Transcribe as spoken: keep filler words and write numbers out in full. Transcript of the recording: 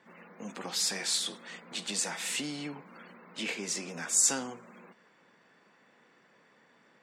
um processo de desafio, de resignação.